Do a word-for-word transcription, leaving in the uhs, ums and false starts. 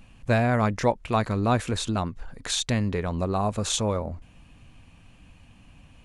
There I dropped like a lifeless lump, extended on the lava soil.